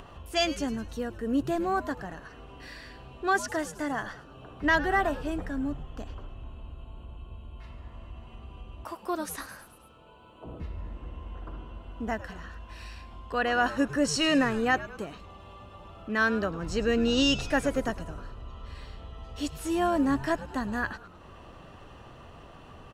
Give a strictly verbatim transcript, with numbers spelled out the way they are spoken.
センちゃんの記憶見てもうたから、もしかしたら殴られへんかもって。心さんだからこれは復讐なんやって何度も自分に言い聞かせてたけど、必要なかったな。